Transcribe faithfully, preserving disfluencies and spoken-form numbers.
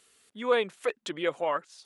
You ain't fit to be a horse.